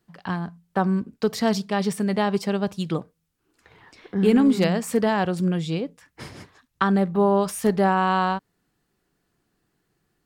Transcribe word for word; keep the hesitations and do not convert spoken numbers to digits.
A tam to třeba říká, že se nedá vyčarovat jídlo. Mm. Jenomže se dá rozmnožit, anebo se dá